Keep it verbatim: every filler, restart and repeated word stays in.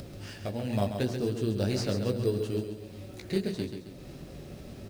आपन मॉकटेल्स दउछु, दही शरबत दउछु, ठीक अछि।